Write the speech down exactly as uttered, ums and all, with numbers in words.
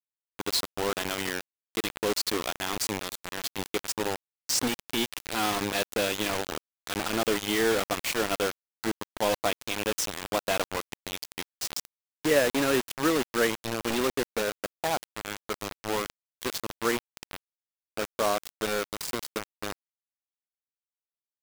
the support. I know you're getting close to announcing those winners. Can you give us a little sneak peek um, at uh, you know an, another year of, I'm sure, another group of qualified candidates and what that award means to you? Yeah, you know, it's really great. You know, when you look at the, the past winners of the award, just some great across the, the system.